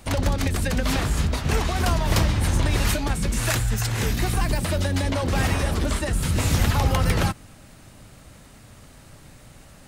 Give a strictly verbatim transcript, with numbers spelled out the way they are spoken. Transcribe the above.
No one missing a message. When all my failures is leading to my successes. Cause I got something that nobody else possesses. I want it all.